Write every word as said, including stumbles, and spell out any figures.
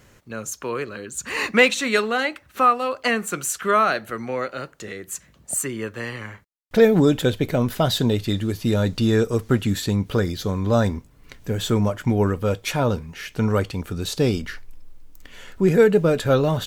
No spoilers. Make sure you like, follow, and subscribe for more updates. See you there. Claire Wood has become fascinated with the idea of producing plays online. They're so much more of a challenge than writing for the stage. We heard about her last